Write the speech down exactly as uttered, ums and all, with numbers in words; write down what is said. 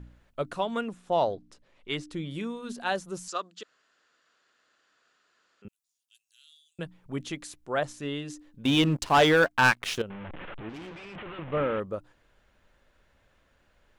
A common fault is to use as the subject which expresses the entire action, leading to the verb